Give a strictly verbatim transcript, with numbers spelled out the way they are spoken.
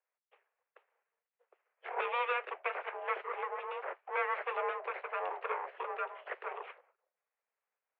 A medida que pasan los volúmenes, nuevos elementos se van introduciendo en la historia.